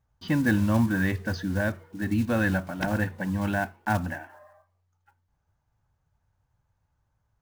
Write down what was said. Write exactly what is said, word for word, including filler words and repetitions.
El origen del nombre de esta ciudad deriva de la palabra española abra.